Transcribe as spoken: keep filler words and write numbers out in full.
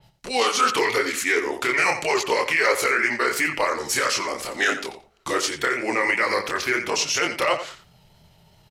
Pues esto es de difiero, que me han puesto aquí a hacer el imbécil para anunciar su lanzamiento. Que si tengo una mirada trescientos sesenta...